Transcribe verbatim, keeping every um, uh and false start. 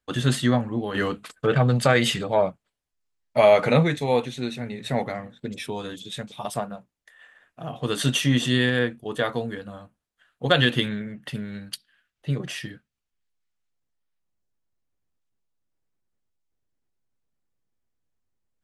我就是希望如果有和他们在一起的话，呃，可能会做就是像你像我刚刚跟你说的，就是像爬山啊，啊，或者是去一些国家公园啊，我感觉挺挺挺有趣的。